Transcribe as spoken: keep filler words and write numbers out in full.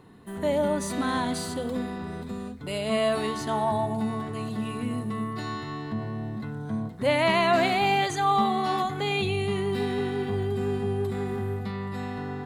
fills my soul. There is only you. There is only you.